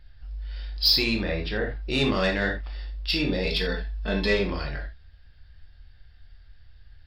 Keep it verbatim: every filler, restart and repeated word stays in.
C major, E minor, G major, and A minor.